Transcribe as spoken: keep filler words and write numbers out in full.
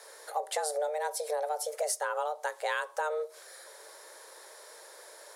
občas v nominacích na dvacítce stávalo, tak já tam